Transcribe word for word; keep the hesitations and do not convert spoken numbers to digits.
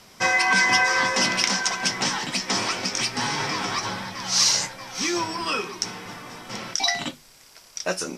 You lose. That's a